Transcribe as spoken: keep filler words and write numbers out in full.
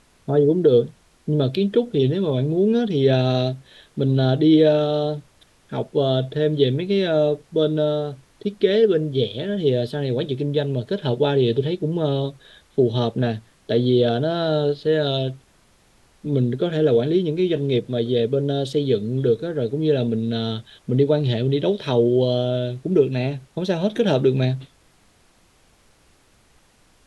Thôi gì cũng được, nhưng mà kiến trúc thì nếu mà bạn muốn á, thì ờ, mình ờ, đi ờ, học ờ, thêm về mấy cái ờ, bên ờ, thiết kế bên vẽ đó, thì ờ, sau này quản trị kinh doanh mà kết hợp qua thì tôi thấy cũng ờ, phù hợp nè. Tại vì ờ, nó sẽ ờ, mình có thể là quản lý những cái doanh nghiệp mà về bên ờ, xây dựng được á, rồi cũng như là mình ờ, mình đi quan hệ, mình đi đấu thầu ờ, cũng được nè, không sao hết, kết hợp được mà.